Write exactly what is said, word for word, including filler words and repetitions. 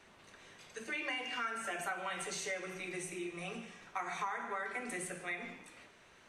The three main concepts I wanted to share with you this evening are hard work and discipline,